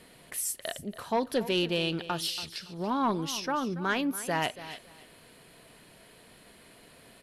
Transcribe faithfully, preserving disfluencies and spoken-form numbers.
cultivating a strong, strong mindset